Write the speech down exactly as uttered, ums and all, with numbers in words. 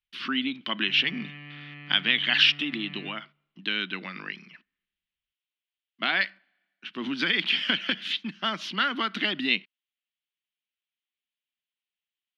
Free League Publishing avait racheté les droits de, de One Ring. Ben, je peux vous dire que le financement va très bien.